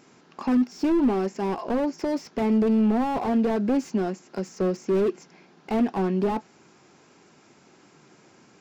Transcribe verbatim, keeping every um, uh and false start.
Consumers are also spending more on their business associates and on their